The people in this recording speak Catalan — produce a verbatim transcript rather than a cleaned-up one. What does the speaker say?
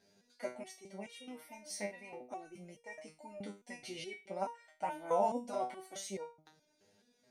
que constitueixin ofensa greu a la dignitat i conducta exigible per raó de la professió.